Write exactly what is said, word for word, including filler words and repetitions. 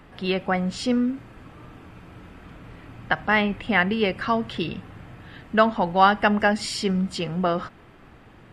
己的关心，逐摆听你的口气，拢互我感觉心情无好。